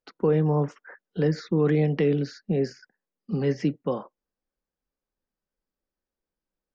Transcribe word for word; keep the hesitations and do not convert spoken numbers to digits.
The poem of Les Orientales is "Mazeppa".